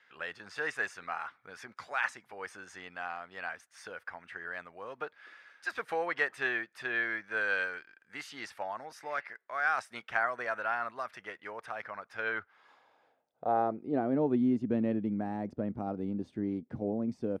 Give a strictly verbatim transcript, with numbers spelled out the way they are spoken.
legends. Geez, there's some uh, there's some classic voices in uh, you know surf commentary around the world. But just before we get to to the this year's finals, like I asked Nick Carroll the other day, and I'd love to get your take on it too. Um, you know, in all the years you've been editing mags, been part of the industry, calling surf